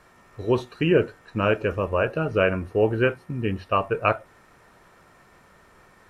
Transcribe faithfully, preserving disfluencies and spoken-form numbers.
Frustriert knallt der Verwalter seinem Vorgesetzten den Stapel Akten